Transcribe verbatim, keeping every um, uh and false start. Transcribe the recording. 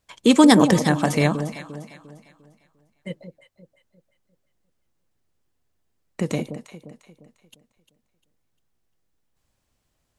이 분야는 어떻게 생각하세요? 네, 네네.